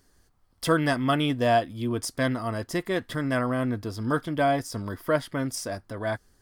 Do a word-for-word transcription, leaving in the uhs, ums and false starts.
turn that money that you would spend on a ticket, turn that around into some merchandise, some refreshments at the rack